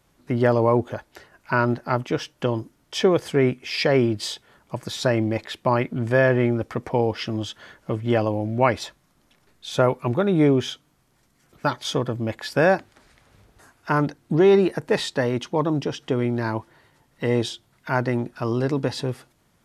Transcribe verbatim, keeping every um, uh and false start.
the yellow ochre, and I've just done two or three shades of the same mix by varying the proportions of yellow and white. So I'm going to use that sort of mix there, and really at this stage what I'm just doing now is adding a little bit of